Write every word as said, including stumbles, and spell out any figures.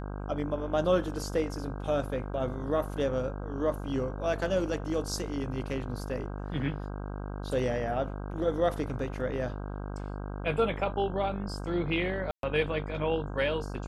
I mean, my, my knowledge of the states isn't perfect, but I roughly have a rough view. Like I know, like the odd city and the occasional state. Mm-hmm. So yeah, yeah, I roughly can picture it. Yeah. I've done a couple runs through here. Uh, they have like an old rails to